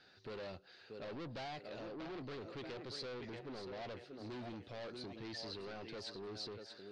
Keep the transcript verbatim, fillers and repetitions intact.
But uh, uh, we're back. Uh, we want to bring a quick episode. There's been a lot of moving parts and pieces around Tuscaloosa.